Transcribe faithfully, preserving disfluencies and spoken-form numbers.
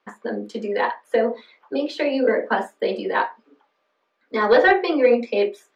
ask them to do that. So make sure you request they do that. Now with our fingering tapes,